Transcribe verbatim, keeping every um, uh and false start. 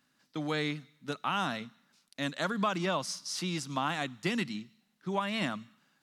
the way that I and everybody else sees my identity, who I am,